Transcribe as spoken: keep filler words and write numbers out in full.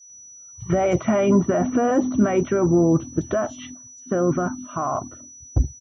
They attained their first major award, the Dutch Silver Harp.